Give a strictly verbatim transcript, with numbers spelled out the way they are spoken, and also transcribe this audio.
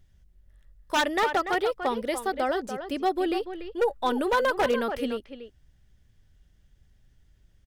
କର୍ଣ୍ଣାଟକରେ କଂଗ୍ରେସ ଦଳ ଜିତିବ ବୋଲି ମୁଁ ଅନୁମାନ କରିନଥିଲି।